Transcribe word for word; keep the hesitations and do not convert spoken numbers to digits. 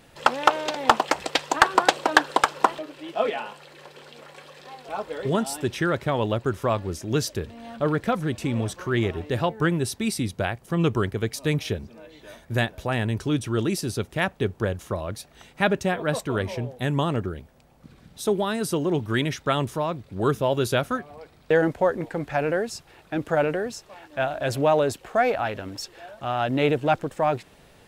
Oh yeah. Once the Chiricahua leopard frog was listed, a recovery team was created to help bring the species back from the brink of extinction. That plan includes releases of captive bred frogs, habitat restoration, and monitoring. So why is a little greenish-brown frog worth all this effort? They're important competitors and predators, uh, as well as prey items. Uh, native leopard frogs